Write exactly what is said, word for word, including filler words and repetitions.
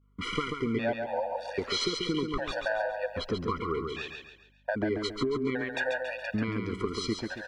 reflecting the exceptional personality of the Butteridge and the extraordinary turn they demanded for the secret.